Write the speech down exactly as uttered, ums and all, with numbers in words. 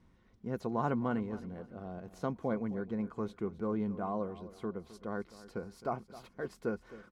Yeah, it's a lot of money, isn't it? Uh, at some point, when you're getting close to a billion dollars, it sort of starts to stop, starts to